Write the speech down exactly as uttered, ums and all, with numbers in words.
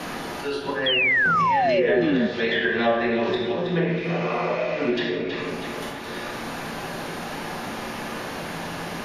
This way, and the end, make sure nothing was to make.